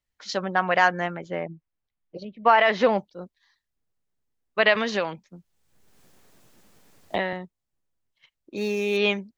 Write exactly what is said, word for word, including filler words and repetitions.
que eu chamo de namorado, né? Mas é. A gente bora junto. Moramos junto. É. E